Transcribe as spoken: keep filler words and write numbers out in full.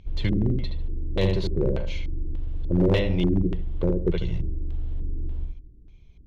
to meet and to scratch. A man need but begin.